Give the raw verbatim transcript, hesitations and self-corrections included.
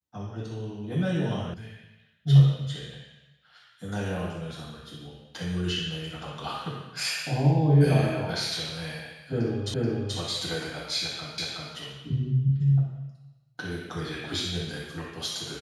아무래도 옛날 영화 네. 저는 이제 옛날 영화 중에서는 이제 뭐 데몰리션 맨이라든가 어 예 네 알아요. 아시죠? 네. 그 네네. 저지 드레드 같이 약간 약간 좀 음. 그 그 이제 구십 년대 블록버스터들